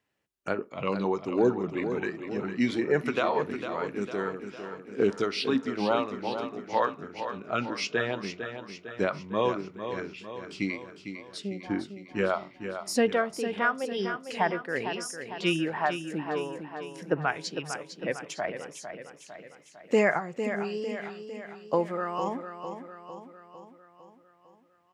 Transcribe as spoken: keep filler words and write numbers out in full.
I, I don't know what the word would be, but it, you know, using infidelity, right? If they're if they're sleeping around with multiple partners, and understanding that motive is key. Key to yeah, yeah. So, Dorothy, how many categories do you have for your for the motives of perpetrators? There are three overall.